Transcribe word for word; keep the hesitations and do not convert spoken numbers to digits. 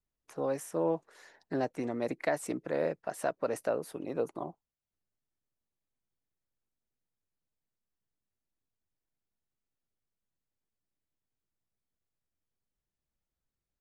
Todo eso en Latinoamérica siempre pasa por Estados Unidos, ¿no?